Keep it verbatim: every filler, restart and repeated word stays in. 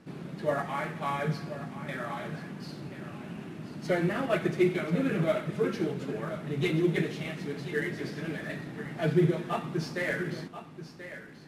to our iPods, and our iPads. So I'd now like to take you on a little bit of a virtual tour, and again, you'll get a chance to experience this in a minute, as we go up the stairs, up the stairs.